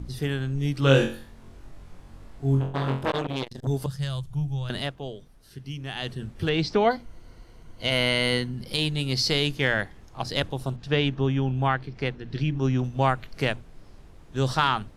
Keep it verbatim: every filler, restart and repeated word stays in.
Ze vinden het niet leuk hoe een monopolie is en hoeveel geld Google en Apple verdienen uit hun Play Store. En één ding is zeker, als Apple van twee biljoen market cap naar drie biljoen market cap wil gaan,